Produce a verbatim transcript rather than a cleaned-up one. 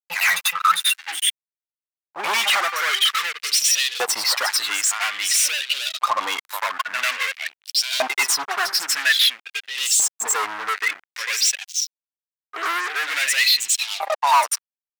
We can approach corporate sustainability strategies and the circular economy from a number of angles, and it's important to mention that this is a living process. All organisations have a part